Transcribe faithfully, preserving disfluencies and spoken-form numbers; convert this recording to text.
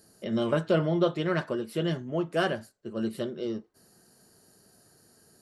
En el resto del mundo tiene unas colecciones muy caras de colección. Eh,